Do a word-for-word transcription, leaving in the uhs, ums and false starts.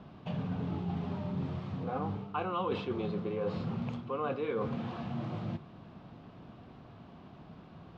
No? I don't always shoot music videos. What do I do?